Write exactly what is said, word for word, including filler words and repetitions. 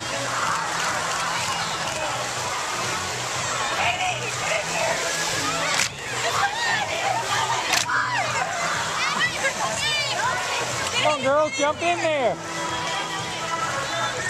Come on, girls, jump in there.